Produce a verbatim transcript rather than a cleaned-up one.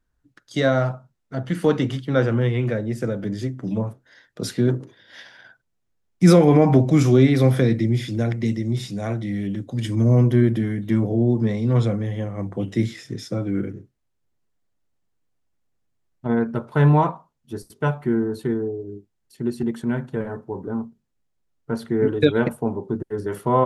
qui a la plus forte équipe qui n'a jamais rien gagné, c'est la Belgique pour moi. Parce que ils ont vraiment beaucoup joué. Ils ont fait les demi-finales, des demi-finales de, de Coupe du Monde, de, d'Euro, mais ils n'ont jamais rien remporté. C'est ça le. Euh, d'après moi, j'espère que c'est c'est le sélectionneur qui a un problème parce que les joueurs font beaucoup d'efforts.